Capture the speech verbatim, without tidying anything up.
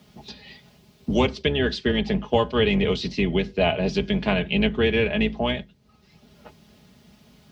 What's been your experience incorporating the O C T with that? Has it been kind of integrated at any point?